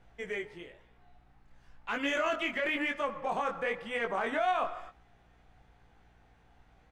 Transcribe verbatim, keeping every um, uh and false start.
देखिए, अमीरों की गरीबी तो बहुत देखी है भाइयों।